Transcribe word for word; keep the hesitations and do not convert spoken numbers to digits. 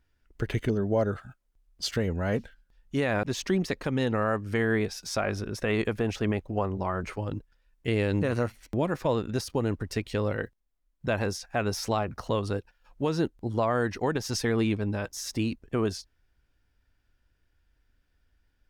particular water stream, right? Yeah, the streams that come in are various sizes. They eventually make one large one. And yeah, the waterfall, this one in particular, that has had a slide close it, wasn't large or necessarily even that steep. It was